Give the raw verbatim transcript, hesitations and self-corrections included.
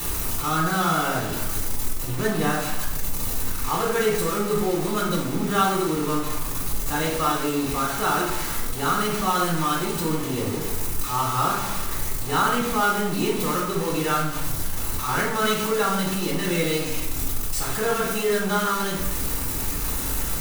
ஆனால் இவன் யார்? அவர்களை தொடர்ந்து போகும் அந்த மூன்றாவது உருவம் தலைப்பாகையை பார்த்தால் யானைப்பாகன் மாதிரி தோன்றியது. ஆஹா, யானைப்பாகன் ஏன் தொடர்ந்து போகிறான்? அரண்மனைக்குள் அவனுக்கு என்ன வேலை? சக்கரவர்த்தியிடம்தான் அவனுக்கு